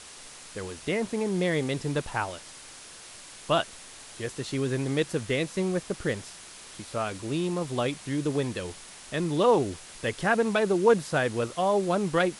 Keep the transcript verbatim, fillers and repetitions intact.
There was dancing and merriment in the palace. But, just as she was in the midst of dancing with the prince, she saw a gleam of light through the window, and lo! The cabin by the woodside was all one bright